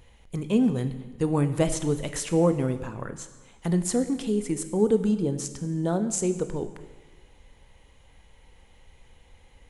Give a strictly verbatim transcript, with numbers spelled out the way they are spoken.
In England, they were invested with extraordinary powers, and in certain cases owed obedience to none save the Pope.